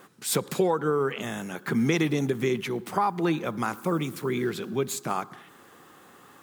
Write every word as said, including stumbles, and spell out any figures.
supporter and a committed individual, probably of my thirty-three years at Woodstock,